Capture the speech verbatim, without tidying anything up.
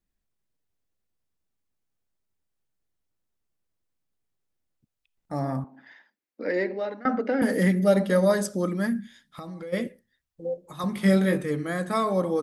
हाँ। तो एक बार ना पता है, एक बार क्या हुआ स्कूल में, हम गए तो हम खेल रहे थे, मैं था और वो